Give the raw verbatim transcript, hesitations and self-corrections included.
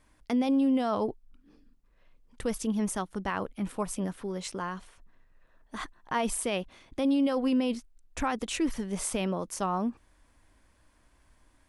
And then you know, twisting himself about and forcing a foolish laugh. I say, then you know we may try the truth of this same old song.